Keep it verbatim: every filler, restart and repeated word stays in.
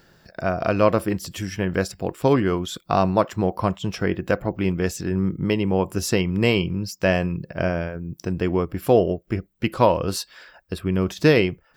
uh, a lot of institutional investor portfolios are much more concentrated. They're probably invested in many more of the same names than um, than they were before, because, as we know today,